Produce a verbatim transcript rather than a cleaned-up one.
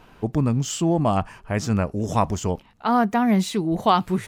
我不能说嘛，还是呢无话不说？啊，当然是无话不